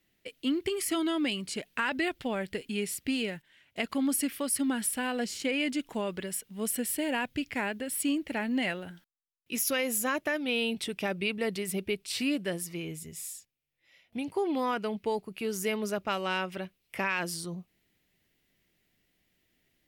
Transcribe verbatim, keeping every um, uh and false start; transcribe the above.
intencionalmente abre a porta e espia, é como se fosse uma sala cheia de cobras. Você será picada se entrar nela. Isso é exatamente o que a Bíblia diz repetidas vezes. Me incomoda um pouco que usemos a palavra caso.